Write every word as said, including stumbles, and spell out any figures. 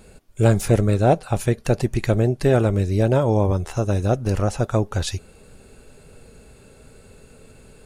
La enfermedad afecta típicamente a la mediana o avanzada edad de raza caucásica.